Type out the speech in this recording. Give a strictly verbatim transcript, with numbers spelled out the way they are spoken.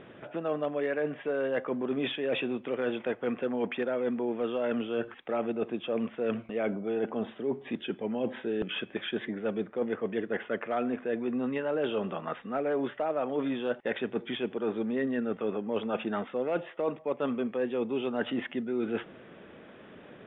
Wpłynął na moje ręce jako burmistrz. Ja się tu trochę, że tak powiem, temu opierałem, bo uważałem, że sprawy dotyczące jakby rekonstrukcji czy pomocy przy tych wszystkich zabytkowych obiektach sakralnych to jakby no nie należą do nas. No ale ustawa mówi, że jak się podpisze porozumienie, no to, to można finansować. Stąd potem bym powiedział, duże naciski były ze